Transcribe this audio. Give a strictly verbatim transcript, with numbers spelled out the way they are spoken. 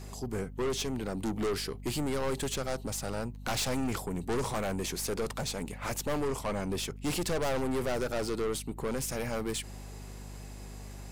خوبه برو چه میدونم دوبلور شو. یکی میگه آی تو چقدر مثلا قشنگ میخونی، برو خواننده شو، صدات قشنگه، حتما برو خواننده شو. یکی تا برامون یه وعده غذا درست میکنه سریع همه بهش